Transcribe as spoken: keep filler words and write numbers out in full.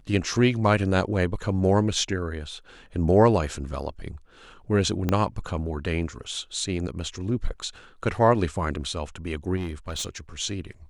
The intrigue might in that way become more mysterious and more life-enveloping, whereas it would not become more dangerous, seeing that Mister Lupex could hardly find himself to be aggrieved by such a proceeding.